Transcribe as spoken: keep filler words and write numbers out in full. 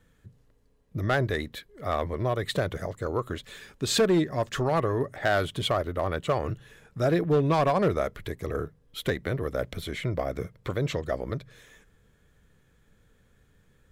The mandate uh, will not extend to healthcare workers. The City of Toronto has decided on its own that it will not honor that particular statement or that position by the provincial government.